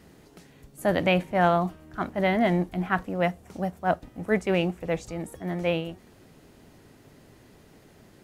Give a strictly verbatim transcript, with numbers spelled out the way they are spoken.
so that they feel confident and, and happy with, with what we're doing for their students, and then they